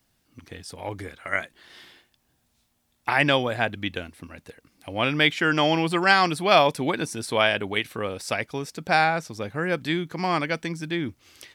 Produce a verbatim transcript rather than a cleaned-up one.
Okay, so all good. All right. I know what had to be done from right there. I wanted to make sure no one was around as well to witness this, so I had to wait for a cyclist to pass. I was like, hurry up, dude. Come on, I got things to do.